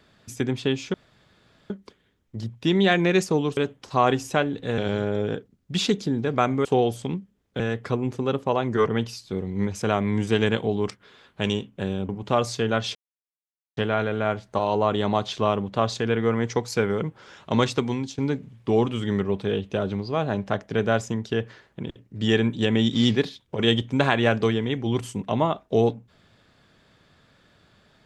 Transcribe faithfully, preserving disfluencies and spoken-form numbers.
istediğim şey şu. Gittiğim yer neresi olursa böyle tarihsel e, bir şekilde ben böyle olsun e, kalıntıları falan görmek istiyorum. Mesela müzelere olur. Hani e, bu tarz şeyler, şelaleler, dağlar, yamaçlar, bu tarz şeyleri görmeyi çok seviyorum. Ama işte bunun için de doğru düzgün bir rotaya ihtiyacımız var. Hani takdir edersin ki hani bir yerin yemeği iyidir. Oraya gittiğinde her yerde o yemeği bulursun. Ama o